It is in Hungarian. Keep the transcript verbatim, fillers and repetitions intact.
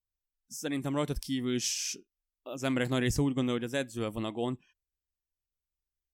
szerintem rajtad kívül is az emberek nagy része úgy gondolja, hogy az edzővel van a gond.